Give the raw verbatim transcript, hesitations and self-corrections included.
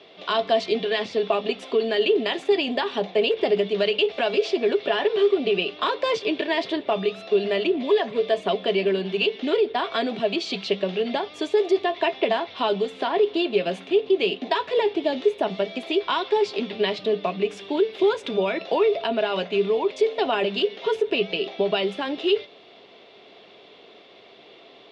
Akash international public ಸ್ಕೂಲ್ನಲ್ಲಿ ನರ್ಸರಿಯಿಂದ ಹತ್ತನೇ ತರಗತಿವರೆಗೆ ಪ್ರವೇಶಗಳು ಪ್ರಾರಂಭಗೊಂಡಿವೆ. ಆಕಾಶ್ ಇಂಟರ್ನ್ಯಾಷನಲ್ ಪಬ್ಲಿಕ್ ಸ್ಕೂಲ್ನಲ್ಲಿ ಮೂಲಭೂತ ಸೌಕರ್ಯಗಳೊಂದಿಗೆ ನುರಿತ ಅನುಭವಿ ಶಿಕ್ಷಕ ವೃಂದ, ಸುಸಜ್ಜಿತ ಕಟ್ಟಡ ಹಾಗೂ ಸಾರಿಗೆ ವ್ಯವಸ್ಥೆ ಇದೆ. ದಾಖಲಾತಿಗಾಗಿ ಸಂಪರ್ಕಿಸಿ Akash international public school, first ward, old Amaravati road, ಚಿತ್ತವಾಡಗಿ, Hosapete. Mobile ಸಂಖ್ಯೆ